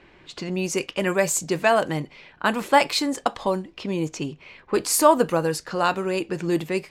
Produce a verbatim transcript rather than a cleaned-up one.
to the music in Arrested Development, and Reflections upon Community, which saw the brothers collaborate with Ludwig